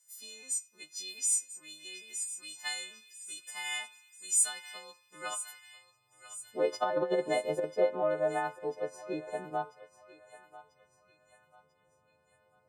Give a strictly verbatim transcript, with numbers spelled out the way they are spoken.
Use, reduce, reuse, rehome, repair, recycle, rock. Which I will admit is a bit more of a mouthful, but you can rock.